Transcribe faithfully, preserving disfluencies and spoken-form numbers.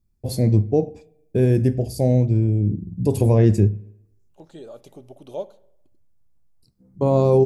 pour cent de pop et dix pour cent de d'autres variétés. Ok, ah, t'écoutes beaucoup de rock? Bah,